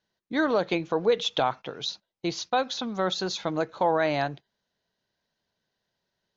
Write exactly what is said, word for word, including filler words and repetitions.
You're looking for witch doctors. He spoke some verses from the Koran.